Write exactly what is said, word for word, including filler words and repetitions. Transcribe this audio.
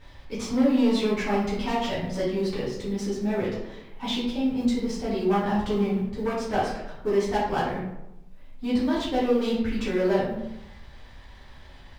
"It's no use your trying to catch him," said Eustace to Missus Merrit, as she came into the study one afternoon towards dusk with a step-ladder. "You'd much better leave Peter alone."